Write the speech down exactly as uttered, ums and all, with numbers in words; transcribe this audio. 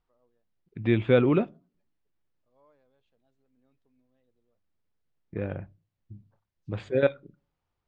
دي الفئة الأولى. اه يا باشا، نازله مليون تمنمية دلوقتي. يا بس هي